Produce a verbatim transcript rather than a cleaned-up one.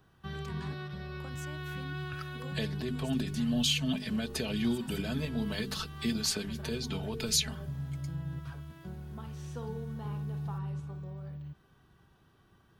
Elle dépend des dimensions et matériaux de l'anémomètre et de sa vitesse de rotation.